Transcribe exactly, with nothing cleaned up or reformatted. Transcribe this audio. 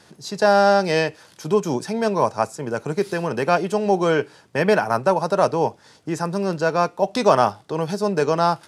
시장의 주도주 생명과가 같습니다. 그렇기 때문에 내가 이 종목을 매매를 안 한다고 하더라도 이 삼성전자가 꺾이거나 또는 훼손되거나